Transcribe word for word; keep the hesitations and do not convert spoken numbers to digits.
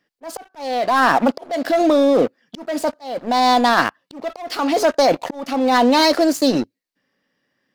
แล้วสเตจอะมันต้องเป็นเครื่องมือ ยูเป็น สเตจแมน น่ะ ยูก็ต้องทำให้ สเตจ ครูทำงานง่ายขึ้นสิ